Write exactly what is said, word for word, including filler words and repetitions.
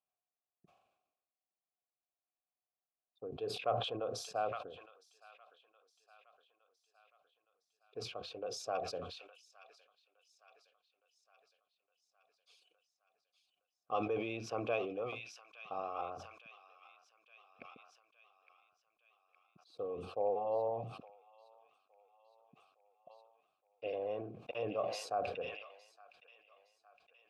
So destruction of self, destruction of self. Or maybe sometimes, you know, uh, so for and end of suffering.